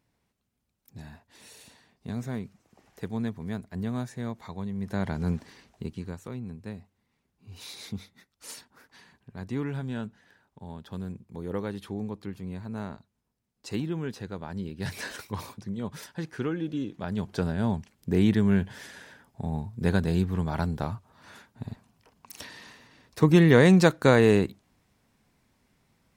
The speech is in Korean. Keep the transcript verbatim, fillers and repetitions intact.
네. 항상 대본에 보면 안녕하세요 박원입니다 라는 얘기가 써 있는데 라디오를 하면 어, 저는 뭐 여러 가지 좋은 것들 중에 하나 제 이름을 제가 많이 얘기한다는 거거든요. 사실 그럴 일이 많이 없잖아요. 내 이름을 어, 내가 내 입으로 말한다. 네. 독일 여행 작가의